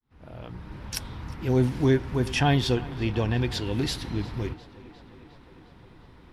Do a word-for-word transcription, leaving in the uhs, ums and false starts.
Um, you know, we've, we've, we've changed the, the dynamics of the list. We've, we've